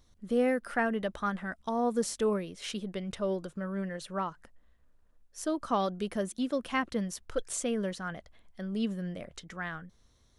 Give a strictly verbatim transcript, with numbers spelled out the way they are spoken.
There crowded upon her all the stories she had been told of Marooner's Rock, so called because evil captains put sailors on it and leave them there to drown.